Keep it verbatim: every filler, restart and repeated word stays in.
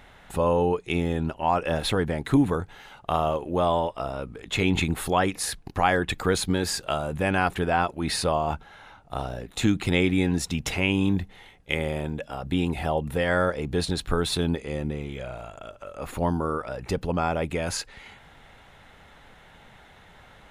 in uh, sorry Vancouver. Uh, well, uh, changing flights prior to Christmas. Uh, then after that, we saw uh, two Canadians detained and uh, being held there, a business person and a, uh, a former uh, diplomat, I guess.